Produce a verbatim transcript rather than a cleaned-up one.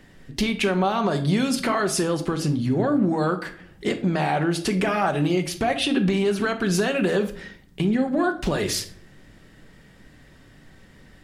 Teacher Mama, used car salesperson, your work, it matters to God, and He expects you to be His representative in your workplace.